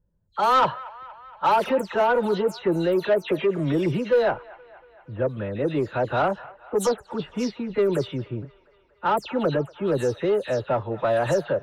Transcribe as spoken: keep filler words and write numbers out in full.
आह, आखिरकार मुझे चेन्नई का टिकट मिल ही गया। जब मैंने देखा था तो बस कुछ ही सीटें बची थी। आपकी मदद की वजह से ऐसा हो पाया है सर।